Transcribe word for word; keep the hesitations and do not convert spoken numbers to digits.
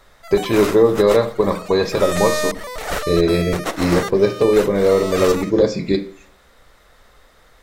De hecho, yo creo que ahora, bueno, voy a hacer almuerzo eh, y después de esto voy a poner a verme la película, así que